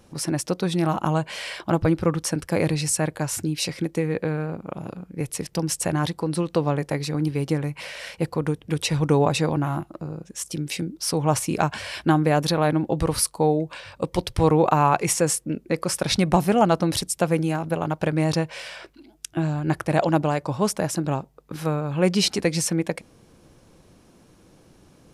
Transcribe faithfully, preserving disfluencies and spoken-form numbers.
se nestotožnila, ale ona paní producentka i režisérka s ní všechny ty uh, věci v tom scénáři konzultovali, takže oni věděli, jako do, do čeho jdou a že ona uh, s tím vším souhlasí a nám vyjádřila jenom obrovskou podporu a i se jako strašně bavila na tom představení a byla na premiéře, uh, na které ona byla jako host a já jsem byla v hledišti, takže se mi tak